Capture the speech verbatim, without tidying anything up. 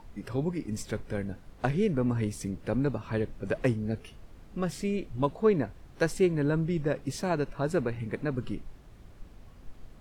ꯊꯧꯕꯒꯤ ꯏꯟꯁꯇ꯭ꯔꯛꯇꯔꯅ ꯑꯍꯦꯟꯕ ꯃꯍꯩꯁꯤꯡ ꯇꯝꯅꯕ ꯍꯥꯏꯔꯛꯄꯗ ꯑꯩ ꯉꯛꯈꯤ꯫ ꯃꯁꯤ ꯃꯈꯣꯏꯅ ꯇꯁꯦꯡꯅ ꯂꯝꯕꯤꯗ ꯏꯁꯥꯗ ꯊꯥꯖꯕ ꯍꯦꯟꯒꯠꯅꯕꯒꯤ